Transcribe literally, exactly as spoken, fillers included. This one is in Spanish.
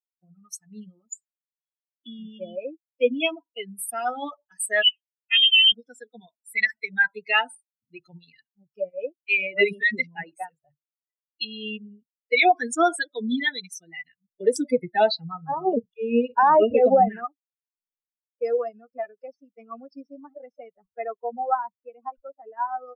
con unos amigos y okay. teníamos pensado hacer, nos gusta hacer como cenas temáticas de comida okay. eh, de diferentes países. Y teníamos pensado hacer comida venezolana, por eso es que te estaba llamando. Ay, ¿sí? Ay qué bueno. Qué bueno, claro que sí, tengo muchísimas recetas, pero ¿cómo vas? ¿Quieres algo salado?